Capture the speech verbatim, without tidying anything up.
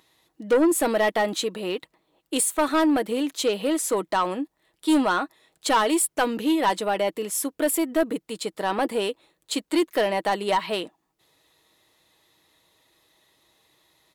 दोन सम्राटांची भेट इस्फहानमधील चेहेल सोटौन किंवा चाळीस स्तंभी राजवाड्यातील सुप्रसिद्ध भित्तिचित्रामध्ये चित्रित करण्यात आली आहे.